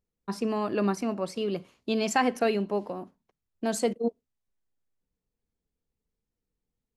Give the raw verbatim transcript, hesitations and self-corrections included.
máximo, lo máximo posible. Y en esas estoy un poco. No sé tú.